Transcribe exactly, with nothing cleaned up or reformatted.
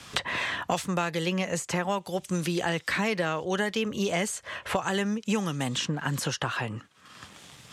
Offenbar gelinge es Terrorgruppen wie Al-Qaida oder dem I S, vor allem junge Menschen anzustacheln.